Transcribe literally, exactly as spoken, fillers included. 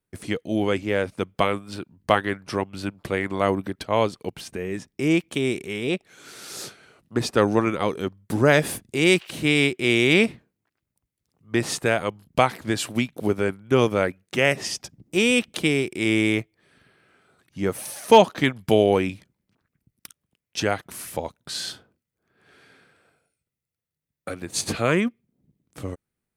if you overhear the band's banging drums and playing loud guitars upstairs, aka Mister Running Out of Breath, aka Mister I'm back this week with another guest, aka your fucking boy, Jack Fox. And it's time for